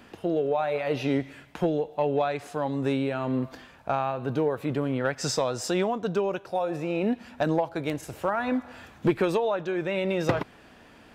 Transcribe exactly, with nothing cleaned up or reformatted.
pull away as you pull away from the, um, uh, the door if you're doing your exercises. So you want the door to close in and lock against the frame, because all I do then is I